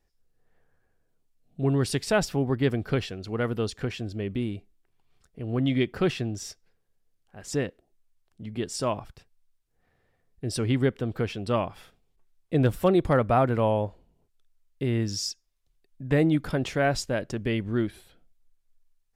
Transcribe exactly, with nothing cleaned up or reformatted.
When we're successful, we're given cushions, whatever those cushions may be. And when you get cushions, that's it. You get soft. And so he ripped them cushions off. And the funny part about it all is then you contrast that to Babe Ruth.